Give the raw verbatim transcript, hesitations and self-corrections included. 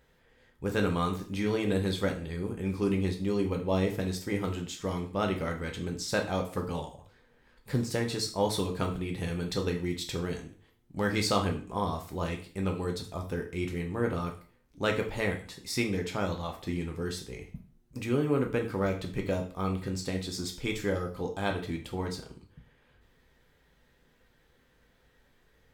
Within a month, Julian and his retinue, including his newlywed wife and his three hundred strong bodyguard regiment, set out for Gaul. Constantius also accompanied him until they reached Turin, where he saw him off like, in the words of author Adrian Murdoch, like a parent seeing their child off to university. Julian would have been correct to pick up on Constantius's patriarchal attitude towards him.